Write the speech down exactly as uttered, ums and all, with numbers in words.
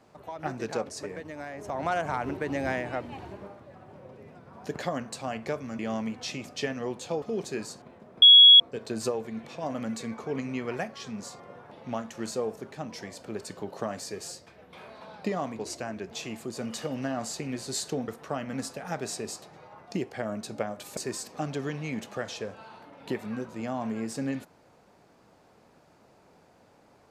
and the Dubs here. The current Thai government, the Army Chief General, told reporters that dissolving parliament and calling new elections might resolve the country's political crisis. The Army Standard Chief was until now seen as a staunch of Prime Minister Abhisit, the apparent about fascist under renewed pressure, given that the army is an